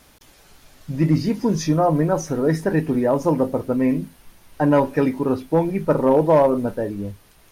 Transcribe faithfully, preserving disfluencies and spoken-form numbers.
Dirigir funcionalment els serveis territorials del Departament en el que li correspongui per raó de la matèria.